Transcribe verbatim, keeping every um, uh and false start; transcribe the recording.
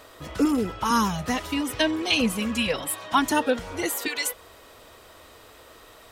Ooh, ah, that feels amazing deals. On top of this food is